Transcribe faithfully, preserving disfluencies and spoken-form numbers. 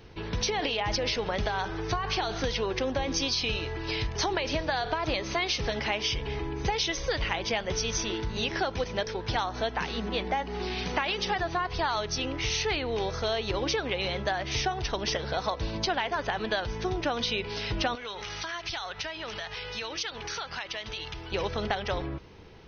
这里啊，就是我们的发票自助终端机区域。从每天的八点三十分开始，三十四台这样的机器一刻不停的吐票和打印面单。打印出来的发票经税务和邮政人员的双重审核后，就来到咱们的封装区，装入发票专用的邮政特快专递邮封当中。